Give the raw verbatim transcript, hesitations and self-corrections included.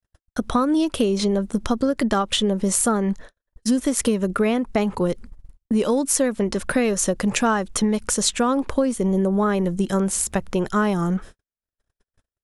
Upon the occasion of the public adoption of his son, Xuthus gave a grand banquet. The old servant of Creusa contrived to mix a strong poison in the wine of the unsuspecting Ion.